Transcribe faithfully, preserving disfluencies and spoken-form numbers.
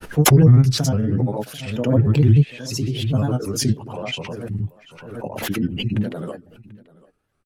Zeigen auf deutlich sichtbare Zielbereiche auf den